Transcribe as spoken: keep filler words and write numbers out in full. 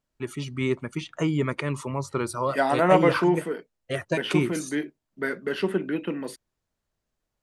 ما فيش بيت، ما فيش اي مكان في مصر سواء يعني انا اي حاجه بشوف هيحتاج بشوف كيس. البي... ب- بشوف البيوت المصرية